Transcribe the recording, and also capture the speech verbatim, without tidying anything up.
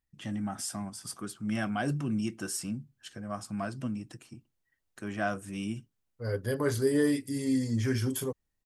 de animação, essas coisas. Pra mim é a mais bonita, assim. Acho que é a animação mais bonita que, que eu já vi. É, Demon Slayer e Jujutsu